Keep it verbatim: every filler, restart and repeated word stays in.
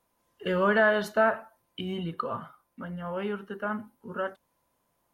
Egoera ez da idilikoa, baina hogei urtetan urrats asko eman dira.